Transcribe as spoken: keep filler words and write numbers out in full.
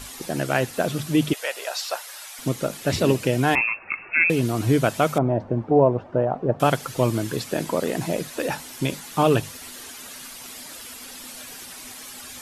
mitä ne väittää susta Wikipediassa. Mutta tässä lukee näin. Siinä on hyvä takamiesten puolustaja ja tarkka kolmen pisteen korien heittäjä. Niin alle